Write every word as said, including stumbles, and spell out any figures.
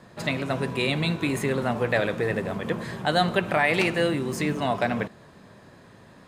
െങ്കിൽ നമുക്ക് gaming P സികൾ നമുക്ക് develop ചെയ്തെടുക്കാൻ പറ്റും. അത് നമുക്ക് ട്രയൽ ചെയ്ത് യൂസ് ചെയ്ത് നോക്കാനും പറ്റും.